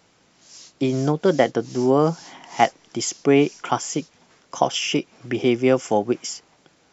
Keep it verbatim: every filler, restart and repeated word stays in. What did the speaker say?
it noted that the duo had displayed classic courtship behaviour for weeks